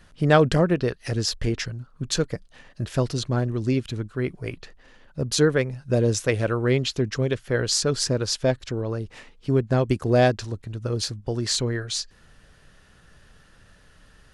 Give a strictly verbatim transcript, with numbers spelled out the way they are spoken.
He now darted it at his patron, who took it, and felt his mind relieved of a great weight, observing that as they had arranged their joint affairs so satisfactorily, he would now be glad to look into those of Bully Sawyer's.